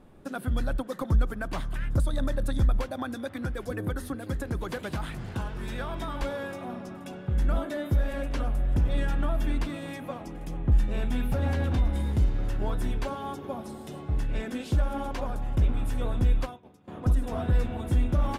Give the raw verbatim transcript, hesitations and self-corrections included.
And I feel my letter will come on up in the bar. That's why I made it to you, my brother, man, making all the way. Very soon, everything will go better. I'll be on my way. No, they fake love. Me, I no forgive up. Amy famous. What he purpose? Amy sharp. Amy to your makeup. What he want, what he got.